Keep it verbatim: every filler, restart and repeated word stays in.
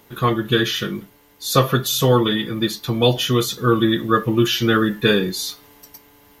The congregation suffered sorely in these tumultuous early revolutionary days.